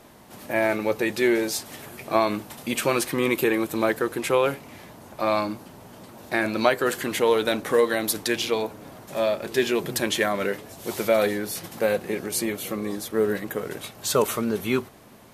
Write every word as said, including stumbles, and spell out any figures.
and what they do is um, each one is communicating with the microcontroller, um, and the microcontroller then programs a digital uh, a digital potentiometer with the values that it receives from these rotary encoders. So from the view